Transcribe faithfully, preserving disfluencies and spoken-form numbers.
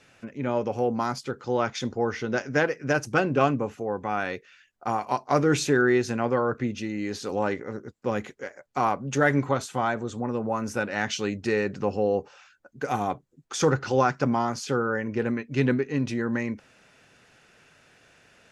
you know, the whole monster collection portion that that that's been done before by uh, other series and other R P Gs, like like uh, Dragon Quest five was one of the ones that actually did the whole uh, sort of collect a monster and get them get them into your main